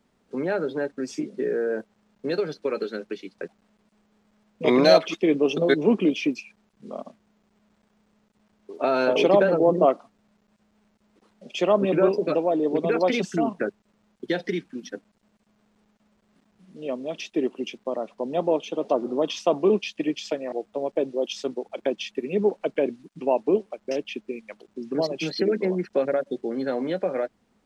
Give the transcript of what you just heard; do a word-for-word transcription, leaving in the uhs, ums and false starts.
У меня должны отключить... Э, мне тоже скоро должны отключить, кстати. У меня в четыре должны выключить. Да. А, вчера мне было так. Вчера мне был, давали его на два часа. Включат. У тебя в три включат. Не, у меня в четыре включат по графику. У меня было вчера так. два часа был, четыре часа не было. Потом опять два часа был, опять четыре не был. Опять два был, опять четыре не было. То есть два на четыре сегодня было. У них по графику. Не знаю, у меня по графику.